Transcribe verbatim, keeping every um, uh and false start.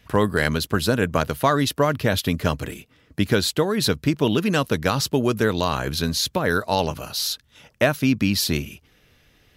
Program is presented by the Far East Broadcasting Company because stories of people living out the gospel with their lives inspire all of us. F E B C.